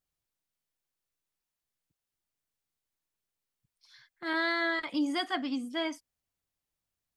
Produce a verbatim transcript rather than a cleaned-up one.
Ha, izle tabii izle.